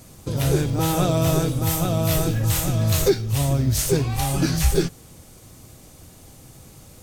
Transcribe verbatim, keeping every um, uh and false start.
Man, man, how you say, how you say.